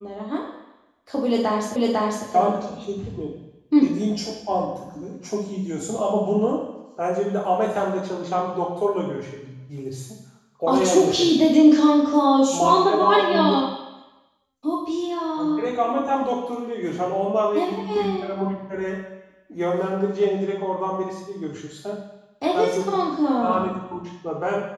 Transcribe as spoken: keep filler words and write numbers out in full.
Bunları, ha? Kabul ederse, kabul ederse tabii ki. Kesinlikle. Dediğin çok mantıklı, çok iyi diyorsun ama bunu bence bir de Ametem'de çalışan bir doktorla görüşebilirsin. Ay çok iyi dedin kanka. Şu anda var ya. Tabii ya. Direkt Ametem doktoruyla görüş. Hani onlarla ilgili moleküllere yönlendireceğini direkt oradan birisiyle görüşürsen. Evet kanka. Ben